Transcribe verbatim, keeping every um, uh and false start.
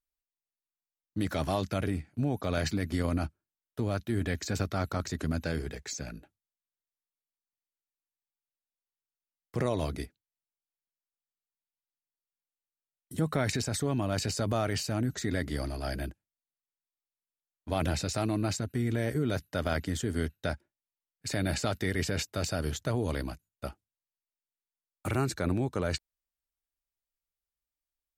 Mika Valtari, Muukalaislegioona, tuhatyhdeksänsataakaksikymmentäyhdeksän. Prologi. Jokaisessa suomalaisessa baarissa on yksi legionalainen. Vanhassa sanonnassa piilee yllättävääkin syvyyttä, sen satiirisesta sävystä huolimatta. Ranskan muukalais